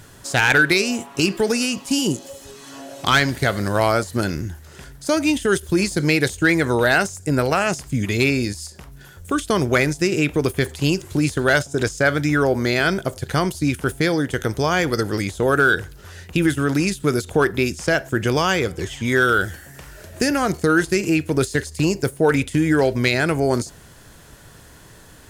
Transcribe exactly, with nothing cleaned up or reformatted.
Saturday, April the eighteenth. I'm Kevin Rosman. Saugeen Shores Police have made a string of arrests in the last few days. First, on Wednesday, April the fifteenth, police arrested a seventy-year-old man of Tecumseh for failure to comply with a release order. He was released with his court date set for July of this year. Then on Thursday, April the sixteenth, the forty-two-year-old man of Owens